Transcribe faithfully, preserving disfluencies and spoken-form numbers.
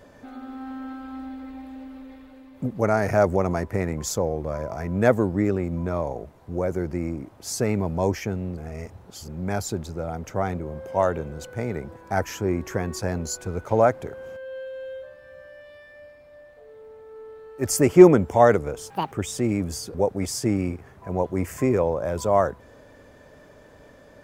When I have one of my paintings sold, I, I never really know whether the same emotion, a message that I'm trying to impart in this painting actually transcends to the collector. It's the human part of us that perceives what we see and what we feel as art.